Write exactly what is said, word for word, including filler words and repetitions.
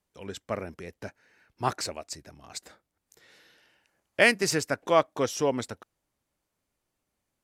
olisi parempi, että maksavat siitä maasta. Entisestä Kaakkois-Suomesta